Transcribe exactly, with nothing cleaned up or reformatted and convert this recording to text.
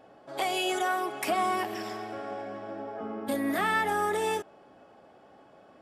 And you don't care, and I don't even